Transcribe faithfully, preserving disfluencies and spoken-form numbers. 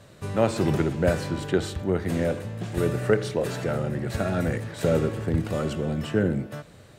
Nice little bit of maths is just working out where the fret slots go in a guitar neck so that the thing plays well in tune.